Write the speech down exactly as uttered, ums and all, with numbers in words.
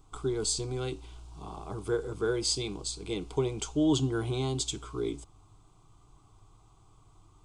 Creo Simulate uh, are, very, are very seamless. Again, putting tools in your hands to create